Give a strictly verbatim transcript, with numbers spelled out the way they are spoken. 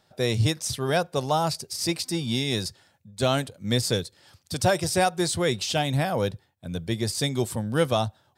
Their hits throughout the last sixty years. Don't miss it. To take us out this week, Shane Howard and the biggest single from River,